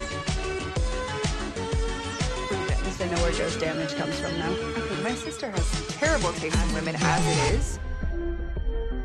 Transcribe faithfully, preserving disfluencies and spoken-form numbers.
Okay, so I know where Joe's damage comes from now. Okay, my sister has terrible taste in women as it is.